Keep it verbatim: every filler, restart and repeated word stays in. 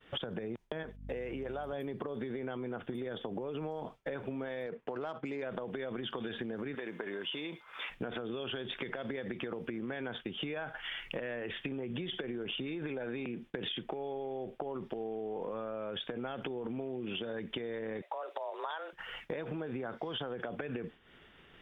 είναι. Η Ελλάδα είναι η πρώτη δύναμη ναυτιλίας στον κόσμο. Έχουμε πολλά πλοία τα οποία βρίσκονται στην ευρύτερη περιοχή. Να σας δώσω έτσι και κάποια επικαιροποιημένα στοιχεία. Στην εγγύς περιοχή, δηλαδή Περσικό κόλπο, στενά του Ορμούζ και κόλπο Ομάν, έχουμε διακόσια δεκαπέντε